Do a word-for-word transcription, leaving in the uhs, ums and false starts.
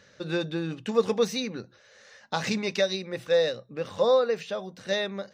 de, de tout votre possible. Achim yekarim, mes frères, bechol efsharutchem